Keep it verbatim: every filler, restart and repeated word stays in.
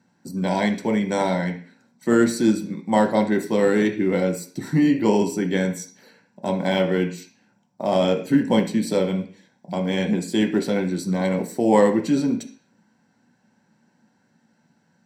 nine twenty-nine versus Marc-Andre Fleury, who has three goals against um, average, uh, three point two seven, um, and his save percentage is nine oh four, which isn't